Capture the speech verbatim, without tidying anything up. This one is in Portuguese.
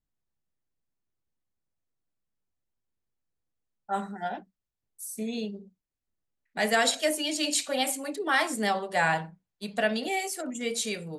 Aham, sim. Mas eu acho que assim a gente conhece muito mais, né, o lugar. E para mim é esse o objetivo.